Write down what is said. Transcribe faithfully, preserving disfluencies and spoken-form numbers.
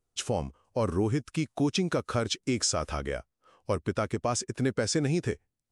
Form और रोहित की coaching का खर्च एक साथ आ गया और पिता के पास इतने पैसे नहीं थे।